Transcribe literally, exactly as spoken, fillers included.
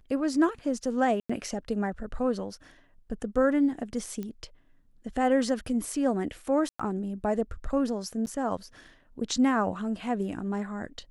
It was not his delay in accepting my proposals, but the burden of deceit, the fetters of concealment forced on me by the proposals themselves, which now hung heavy on my heart.